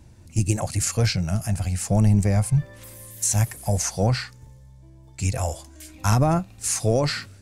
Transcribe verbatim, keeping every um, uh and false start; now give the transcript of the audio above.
Hier gehen auch die Frösche, ne? Einfach hier vorne hinwerfen. Zack, auf Frosch. Geht auch. Aber Frosch